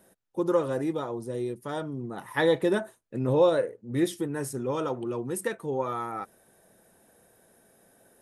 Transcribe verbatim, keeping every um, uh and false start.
قدرة غريبة او زي فاهم حاجة كده، ان هو بيشفي الناس، اللي هو لو لو مسكك هو